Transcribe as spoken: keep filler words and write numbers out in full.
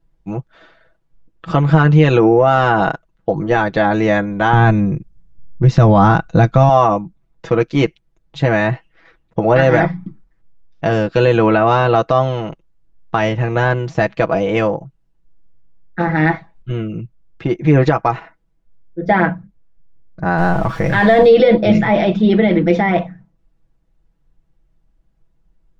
ค่อนข้างที่จะรู้ว่าผมอยากจะเรียนด้านวิศวะแล้วก็ธุรกิจใช่ไหมผมก็อ่าฮะเลยแบบเออก็เลยรู้แล้วว่าเราต้องไปทางด้านแซดกับไอเอลอ่าฮะอืมพี่พี่รู้จักปะรู้จักอ่าโอเคอ่าแล้วนี้เรียน ดี เอส ไอ ไอ ที ไปไหนหรือไม่ใช่